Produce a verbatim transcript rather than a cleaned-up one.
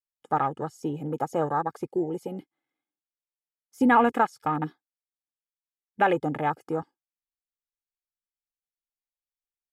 varautua siihen, mitä seuraavaksi kuulisin. Sinä olet raskaana. Välitön reaktio.